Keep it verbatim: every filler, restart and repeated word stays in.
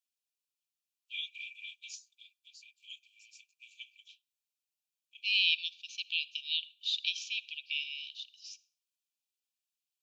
Y más fácil para entenderlos. Y sí, porque